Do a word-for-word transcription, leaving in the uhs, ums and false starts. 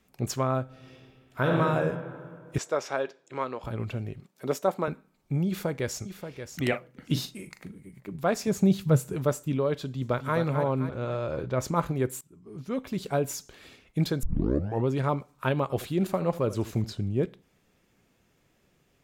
Und zwar einmal ist das halt immer noch ein Unternehmen. Das darf man nie vergessen. Nie vergessen. Ja. Ich, ich weiß jetzt nicht, was, was die Leute, die bei die Einhorn äh, das machen, jetzt wirklich als Intention, aber sie haben einmal auf jeden Fall noch, weil so funktioniert